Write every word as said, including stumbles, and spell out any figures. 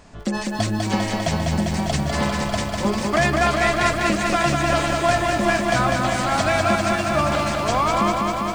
Comprenda que las distancias pueden ser causa de la